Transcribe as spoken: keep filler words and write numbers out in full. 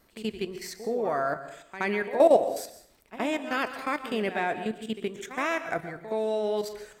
keeping score on your goals. I am not talking about you keeping track of your goals